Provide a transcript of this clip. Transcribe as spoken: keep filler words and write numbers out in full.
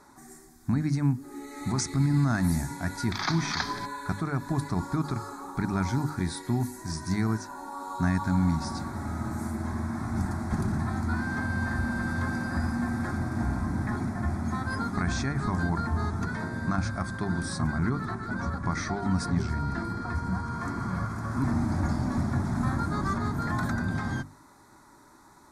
Мы видим воспоминания о тех кущах, которые апостол Петр предложил Христу сделать на этом месте. Прощай, Фавор, наш автобус-самолет пошел на снижение.